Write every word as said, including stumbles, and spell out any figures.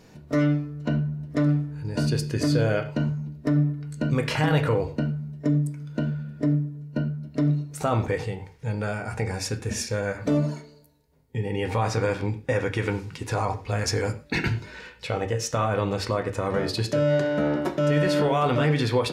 And it's just this uh, mechanical thumb picking. And uh, I think I said this uh, in any advice I've ever, ever given guitar players who are trying to get started on the slide guitar, is just to do this for a while and maybe just watch